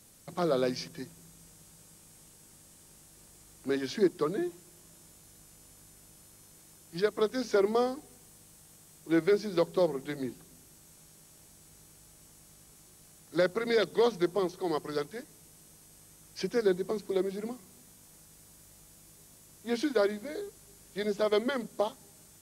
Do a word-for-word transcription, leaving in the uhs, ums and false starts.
pas la laïcité. Mais je suis étonné. J'ai prêté serment le vingt-six octobre deux mille. Les premières grosses dépenses qu'on m'a présentées, c'était les dépenses pour les musulmans. Je suis arrivé, je ne savais même pas